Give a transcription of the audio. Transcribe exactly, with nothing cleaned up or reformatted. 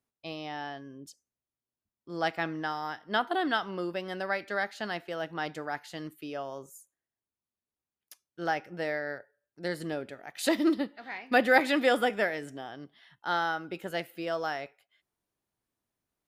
and like I'm not, not that I'm not moving in the right direction. I feel like my direction feels like there, there's no direction. Okay. My direction feels like there is none. Um, because I feel like